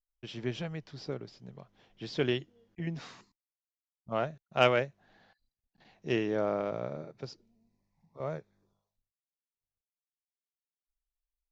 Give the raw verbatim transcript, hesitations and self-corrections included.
J'y vais jamais tout seul au cinéma. J'y suis allé une fois. Ouais. Ah ouais. Et euh, parce- ouais.